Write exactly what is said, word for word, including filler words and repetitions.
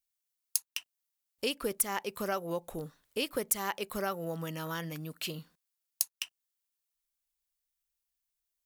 Equator ĩkoragwo kũ? Equator ĩkoragwo mwena wa Nanyuki.